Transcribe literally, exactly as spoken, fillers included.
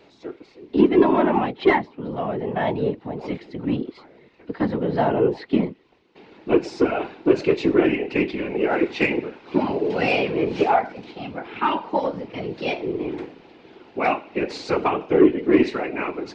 surface. Even the one on my chest was lower than ninety-eight point six degrees, because it was out on the skin. Let's, uh, let's get you ready and take you in the Arctic chamber. Oh, wait a minute, the Arctic chamber. How cold is it going to get in there? Well, it's about thirty degrees right now, but it's